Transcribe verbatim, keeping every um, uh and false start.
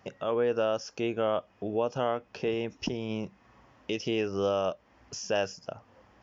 With a skier water camping, it is the best.